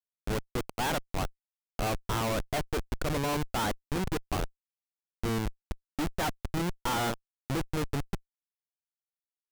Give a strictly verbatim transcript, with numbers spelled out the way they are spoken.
was the latter part of our effort to come alongside you and reach out to our listeners